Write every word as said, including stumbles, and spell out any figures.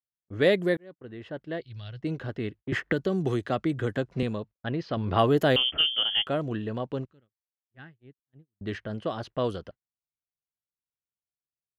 वेगवेगळ्या प्रदेशांतल्या इमारतींखातीर इश्टतम भुंयकांपी घटक नेमप आनी संभाव्यतायेचें तत्काळ मूल्यमापन करप ह्या हेत आनी उद्दिश्टांचो आस्पाव जाता.